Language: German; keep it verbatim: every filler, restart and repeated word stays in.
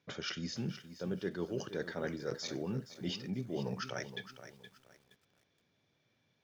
verschließen, damit der Geruch der Kanalisation nicht in die Wohnung steigt.